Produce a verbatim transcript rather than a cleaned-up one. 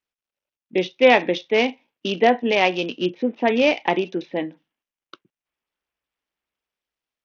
Besteak beste, idazle haien itzultzaile aritu zen.